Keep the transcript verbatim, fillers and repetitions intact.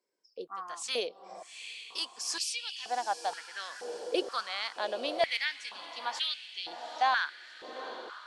言ってたし、い寿司は食べなかったんだけど、いっこね、あのみんなでランチに行きましょうって言った